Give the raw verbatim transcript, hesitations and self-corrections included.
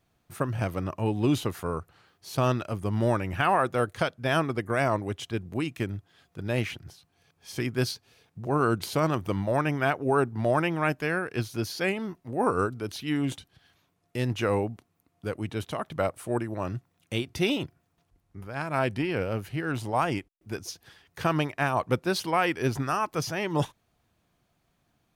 from heaven, O Lucifer, son of the morning? How art thou cut down to the ground, which did weaken the nations? See, this word, son of the morning, that word morning right there is the same word that's used in Job that we just talked about, forty-one eighteen. That idea of here's light that's coming out, but this light is not the same